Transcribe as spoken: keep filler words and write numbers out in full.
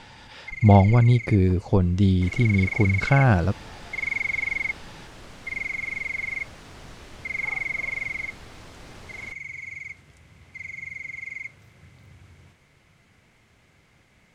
มองว่านี่คือคนดีที่มีคุณค่าแล้ว